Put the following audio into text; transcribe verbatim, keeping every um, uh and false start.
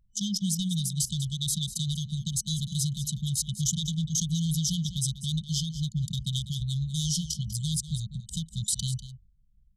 Ciężko znaleźć wystawy tego selekcjonera piłkarskiej reprezentacji Polski. Choć Rada Wyposażenia zarządu K Z N i żadne konkrety nie padły, mówi rzecznik Związku Zakup Kwiatkowski.